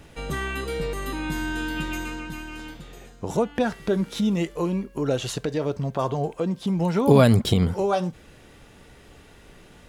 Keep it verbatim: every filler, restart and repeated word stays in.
Rupert Pumkin et On... Oh là, je sais pas dire votre nom, pardon. On Kim, bonjour. Ohan Kim. Ohan